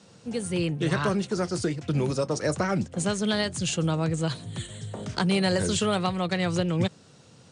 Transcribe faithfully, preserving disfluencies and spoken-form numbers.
gesehen. Ich ja. habe doch nicht gesagt, dass du, ich habe nur gesagt, aus erster Hand. Das hast du in der letzten Stunde aber gesagt. Ach nee, in der letzten Stunde waren wir noch gar nicht auf Sendung. Ne?